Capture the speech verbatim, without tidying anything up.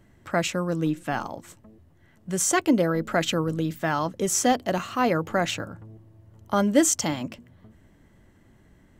Pressure relief valve. The secondary pressure relief valve is set at a higher pressure. On this tank,